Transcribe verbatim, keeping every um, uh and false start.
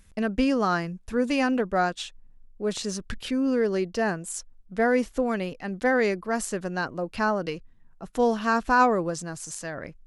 in a beeline through the underbrush, which is peculiarly dense, very thorny, and very aggressive in that locality. A full half hour was necessary.